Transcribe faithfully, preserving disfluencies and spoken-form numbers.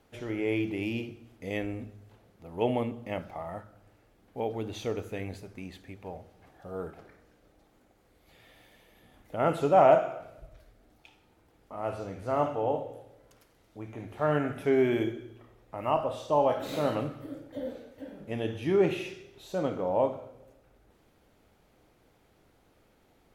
A D in the Roman Empire, what were the sort of things that these people heard? To answer that, as an example, we can turn to an apostolic sermon in a Jewish synagogue